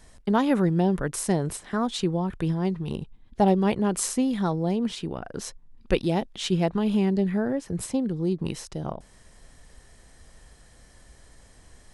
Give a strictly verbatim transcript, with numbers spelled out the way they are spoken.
and I have remembered since how she walked behind me, that I might not see how lame she was, but yet she had my hand in hers and seemed to lead me still.